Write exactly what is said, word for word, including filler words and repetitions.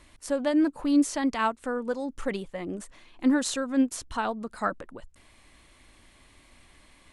So then the queen sent out for little pretty things, and her servants piled the carpet with them.